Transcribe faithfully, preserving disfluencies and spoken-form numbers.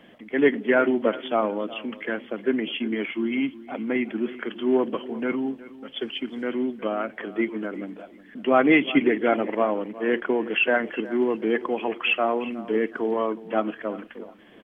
گەلێک دیار و بەرچاوە چونکە سەردەمێکی مێژووی ئەمەی دروست کردووە بە هونەر و بە چەمچی هونەر و بە کردەی هونەرمەندە. دوانەیەکی لێکدانە بڕاون، بەیەکەوە گەشایان کردووە، بەیەکەوە هەڵقشاون، بەیەکەوە دامرکاونەکەوە.